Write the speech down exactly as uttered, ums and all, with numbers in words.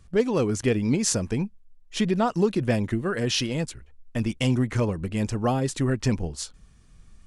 Bigelow is getting me something." She did not look at Vancouver as she answered, and the angry color began to rise to her temples.